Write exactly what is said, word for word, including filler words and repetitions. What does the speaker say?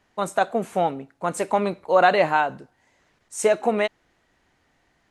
quando você está com fome, quando você come horário errado. Você começa